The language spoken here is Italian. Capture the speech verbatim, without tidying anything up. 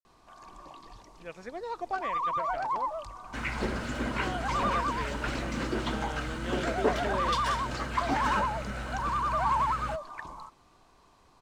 Sta seguendo la Coppa America per caso? No, non ne ho idea.